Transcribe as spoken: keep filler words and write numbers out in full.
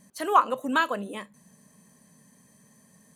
ฉันหวังกับคุณมากกว่านี้อะ